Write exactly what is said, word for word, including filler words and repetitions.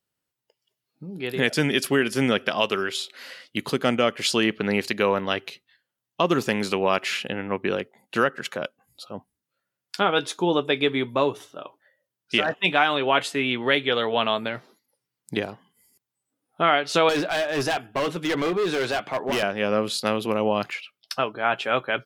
Get it. It's in. It's weird. It's in like the others. You click on Doctor Sleep, and then you have to go in like other things to watch, and it'll be like director's cut. So, oh, that's cool that they give you both, though. So yeah. I think I only watched the regular one on there. Yeah. All right. So is is that both of your movies, or is that part one? Yeah, yeah. That was that was what I watched. Oh, gotcha. Okay.